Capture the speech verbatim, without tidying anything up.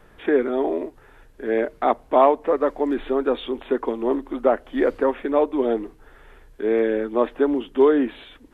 serão é, a pauta da Comissão de Assuntos Econômicos daqui até o final do ano. É, nós temos dois